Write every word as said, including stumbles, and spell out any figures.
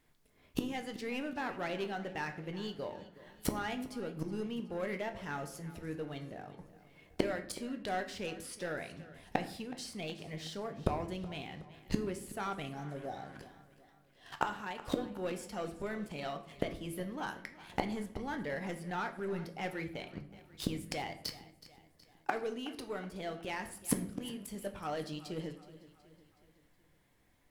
He has a dream about riding on the back of an eagle, flying to a gloomy boarded-up house and through the window. There are two dark shapes stirring, a huge snake and a short, balding man who is sobbing on the log. A high, cold voice tells Wormtail that he's in luck, and his blunder has not ruined everything. He is dead. A relieved Wormtail gasps and pleads his apology to his